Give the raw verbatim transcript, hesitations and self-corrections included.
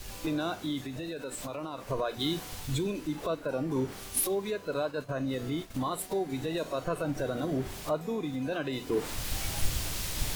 ಈ ವಿಜಯದ ಸ್ಮರಣಾರ್ಥವಾಗಿ ಜೂನ್ ಇಪ್ಪತ್ತರಂದು ಸೋವಿಯತ್ ರಾಜಧಾನಿಯಲ್ಲಿ ಮಾಸ್ಕೋ ವಿಜಯ ಪಥ ಸಂಚಲನವು ಅದ್ದೂರಿಯಿಂದ ನಡೆಯಿತು.